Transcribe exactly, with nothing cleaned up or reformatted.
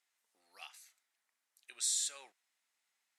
rough. It was so